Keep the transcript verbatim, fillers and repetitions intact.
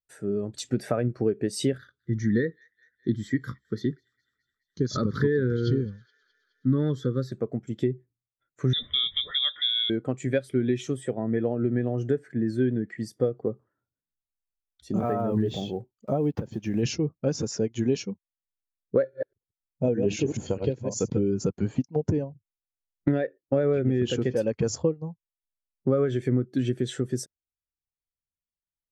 euh, un petit peu de farine pour épaissir, et du lait, et du sucre aussi. Okay, c'est Après, pas trop compliqué, euh... non, ça va, c'est pas compliqué. Faut juste... euh, quand tu verses le lait chaud sur un mélange, le mélange d'œufs, les œufs ne cuisent pas, quoi. Sinon, ah, t'as une omelette, oui. en gros. Ah oui, t'as fait du lait chaud. Ouais, ça c'est avec du lait chaud. Ouais. Ah, le lait chaud, faut faire gaffe, ça peut, ça peut vite monter, hein. Ouais, ouais, ouais, tu mais t'inquiète. Chauffer à la casserole, non? Ouais, ouais, j'ai fait, mot... j'ai fait chauffer ça